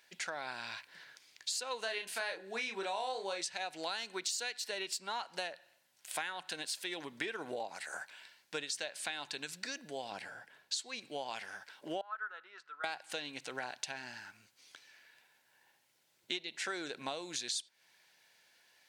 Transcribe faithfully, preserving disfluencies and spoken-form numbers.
try, so that in fact we would always have language such that it's not that fountain that's filled with bitter water, but it's that fountain of good water, sweet water, water that is the right thing at the right time. Isn't it true that Moses